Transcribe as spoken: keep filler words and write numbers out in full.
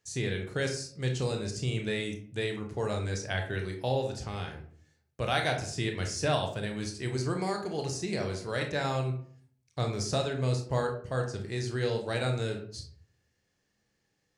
see it. And Chris Mitchell and his team, they they report on this accurately all the time. But I got to see it myself, and it was it was remarkable to see. I was right down on the southernmost part parts of Israel, right on the